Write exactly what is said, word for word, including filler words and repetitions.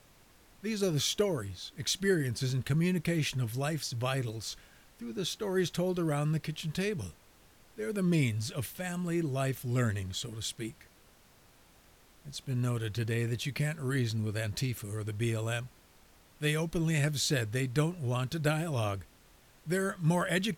These are the stories, experiences, and communication of life's vitals through the stories told around the kitchen table. They're the means of family life learning, so to speak. It's been noted today that you can't reason with Antifa or the B L M. They openly have said they don't want a dialogue. They're more educated